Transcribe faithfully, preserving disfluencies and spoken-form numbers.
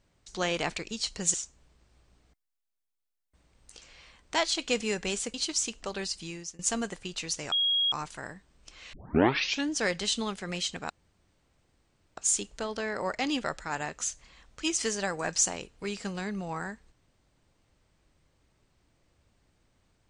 displayed after each position. That should give you a basic of each of SeqBuilder's views and some of the features they offer. Questions or additional information about SeqBuilder or any of our products, please visit our website where you can learn more